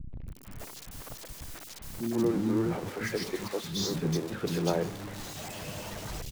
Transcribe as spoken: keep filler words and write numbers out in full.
null null null haben versteckte Kosten unter den Kritteleien.